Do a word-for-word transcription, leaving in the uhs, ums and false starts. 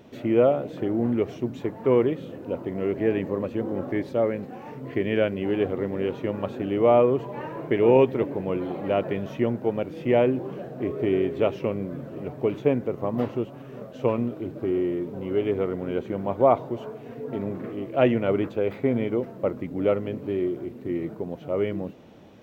Se da según los subsectores. Las tecnologías de la información, como ustedes saben, generan niveles de remuneración más elevados, pero otros, como el, la atención comercial, este, ya son los call centers famosos, son este, niveles de remuneración más bajos. En un, eh, hay una brecha de género, particularmente, este, como sabemos,